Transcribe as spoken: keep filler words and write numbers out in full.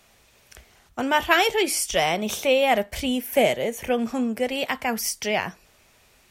Ond mae rhai rhwystrau yn eu lle ar y prif ffyrdd rhwng Hwngari ac Awstria.